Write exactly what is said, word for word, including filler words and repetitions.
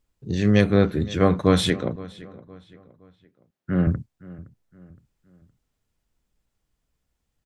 人脈だと一番詳しいかも。うん。